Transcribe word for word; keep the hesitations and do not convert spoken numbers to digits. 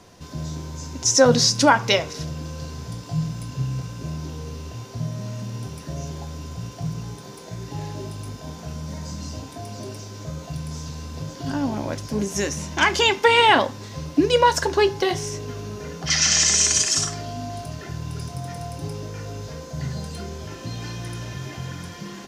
It's so destructive. I don't know what food is this. I can't fail! You must complete this.